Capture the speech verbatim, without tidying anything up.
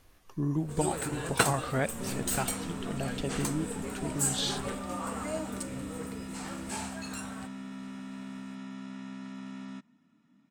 Louban-Boubrarey fait partie de l'académie de Toulouse.